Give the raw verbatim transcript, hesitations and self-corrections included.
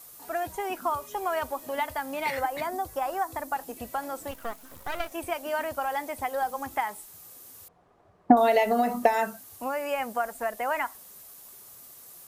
Aprovechó y dijo, yo me voy a postular también al Bailando, que ahí va a estar participando su hijo. Hola Chisi, aquí Barbie Corbalán te saluda, ¿cómo estás? Hola, ¿cómo estás? Muy bien, por suerte. Bueno,